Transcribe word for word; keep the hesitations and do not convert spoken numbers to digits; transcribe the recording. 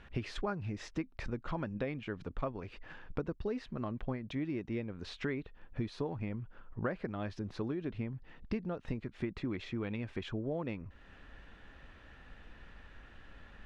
He swung his stick to the common danger of the public, but the policeman on point duty at the end of the street, who saw him, recognised and saluted him, did not think it fit to issue any official warning.